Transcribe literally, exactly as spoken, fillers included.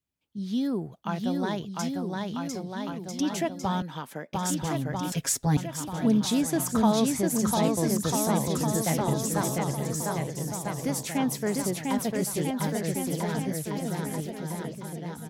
You are the light, are the light, are the light. Dietrich Bonhoeffer explains, when Jesus calls his disciples disciples instead of himself, this transfers his efficacy to them.